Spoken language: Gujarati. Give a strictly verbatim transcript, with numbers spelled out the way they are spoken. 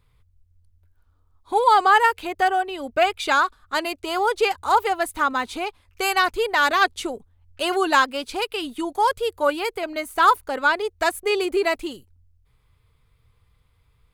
હું અમારા ખેતરોની ઉપેક્ષા અને તેઓ જે અવ્યવસ્થામાં છે તેનાથી નારાજ છું. એવું લાગે છે કે યુગોથી કોઈએ તેમને સાફ કરવાની તસ્દી લીધી નથી.